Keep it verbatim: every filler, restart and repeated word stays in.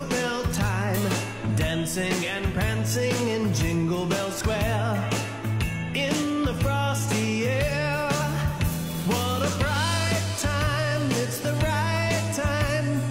Bell time, dancing and prancing in Jingle Bell Square, in the frosty air. What a bright time, it's the right